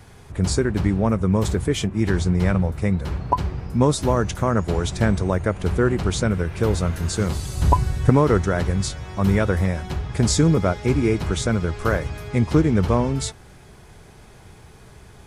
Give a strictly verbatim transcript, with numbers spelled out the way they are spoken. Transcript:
Considered to be one of the most efficient eaters in the animal kingdom. Most large carnivores tend to like up to thirty percent of their kills unconsumed. Komodo dragons, on the other hand, consume about eighty-eight percent of their prey, including the bones,